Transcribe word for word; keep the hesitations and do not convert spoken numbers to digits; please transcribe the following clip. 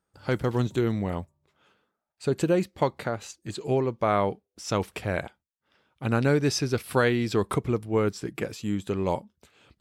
Hope everyone's doing well. So today's podcast is all about self-care. And I know this is a phrase or a couple of words that gets used a lot.